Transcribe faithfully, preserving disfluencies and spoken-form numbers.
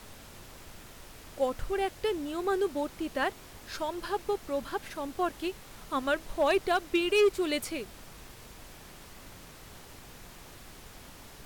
কঠোর একটা নিয়মানুবর্তিতার সম্ভাব্য প্রভাব সম্পর্কে আমার ভয়টা বেড়েই চলেছে।